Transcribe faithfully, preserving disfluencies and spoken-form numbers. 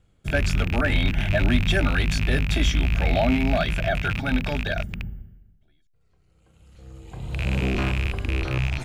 affects the brain and regenerates dead tissue, prolonging life after clinical death.